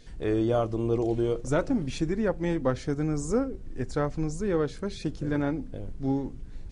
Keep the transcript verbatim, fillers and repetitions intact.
e, yardımları oluyor. Zaten bir şeyleri yapmaya başladığınızda etrafınızda yavaş yavaş şekillenen evet, evet. bu